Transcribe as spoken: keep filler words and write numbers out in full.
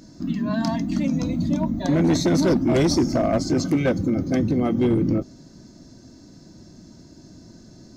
Kringelikrokar. Men det känns rätt mysigt här. Alltså jag skulle lätt kunna tänka mig att bo i något.